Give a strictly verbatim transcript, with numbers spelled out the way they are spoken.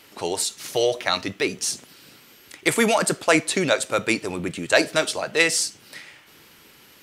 of course, four counted beats. If we wanted to play two notes per beat, then we would use eighth notes like this.